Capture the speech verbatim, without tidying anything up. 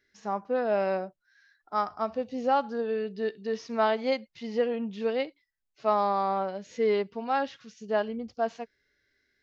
C'est un peu, heu, un un peu bizarre de de de se marier, puis dire une durée. Enfin, c'est pour moi, je considère limite pas ça